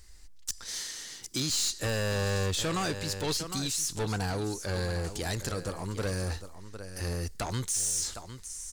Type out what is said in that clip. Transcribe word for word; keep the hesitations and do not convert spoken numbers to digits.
ist äh, schon noch äh, etwas Positives, wo man auch äh, die ein oder andere äh, Tanz